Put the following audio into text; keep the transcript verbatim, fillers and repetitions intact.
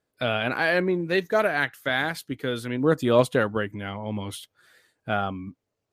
Uh, and I, I mean, they've got to act fast because, I mean, we're at the All-Star break now almost. Um,